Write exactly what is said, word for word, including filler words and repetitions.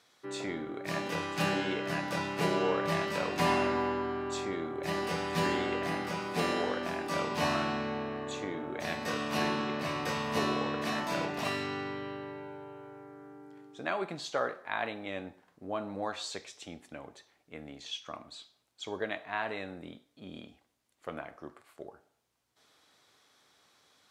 two and a three and a four and a one, two and a three and a four and a one, two and a three and a four and a one. So now we can start adding in one more sixteenth note in these strums. So we're going to add in the E from that group of four.